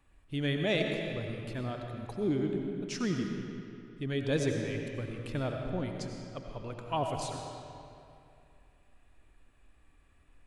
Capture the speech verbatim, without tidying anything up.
He may make, but he cannot conclude, a treaty. He may designate, but he cannot appoint a public officer.